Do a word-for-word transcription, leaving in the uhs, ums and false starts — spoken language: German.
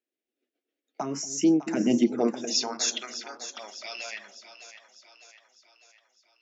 Ausziehen kann er die Kompressionsstrümpfe auch alleine.